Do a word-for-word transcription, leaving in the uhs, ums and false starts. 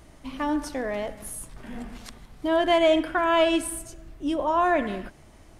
Encounter it. Know that in Christ you are a new creation.